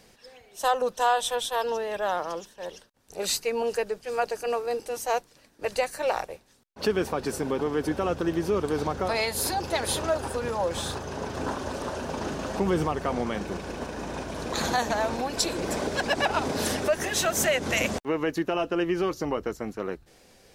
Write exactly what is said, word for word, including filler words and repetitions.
Salutaș așa nu era altfel. Îl știm încă de prima dată când a venit în sat, mergea călare. Ce veți face sâmbătă? Veți uita la televizor? Veți marca? Păi suntem și noi curioși. Cum veți marca momentul? Muncind. Făcând șosete. Vă veți uita la televizor sâmbătă, să înțeleg.